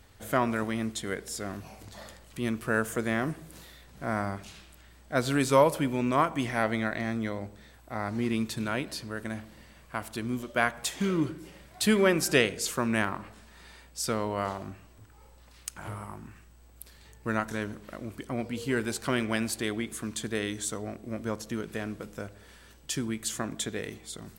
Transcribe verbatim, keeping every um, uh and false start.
found their way into it. So be in prayer for them. Uh, as a result, we will not be having our annual uh, meeting tonight. We're going to have to move it back two, two Wednesdays from now. So um, um, we're not going to. I won't be, I won't be here this coming Wednesday, a week from today. So won't, won't be able to do it then. But the two weeks from today. So